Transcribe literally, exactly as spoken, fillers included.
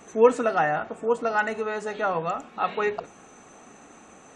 force लगाया तो force लगाने की वजह से क्या होगा, आपको एक